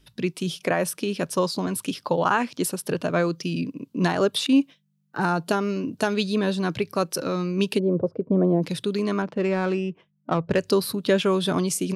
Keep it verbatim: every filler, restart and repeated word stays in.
pri tých krajských a celoslovenských kolách, kde sa stretávajú tí najlepší. A tam, tam vidíme, že napríklad my, keď im poskytneme nejaké študijné materiály pred tou súťažou, že oni si ich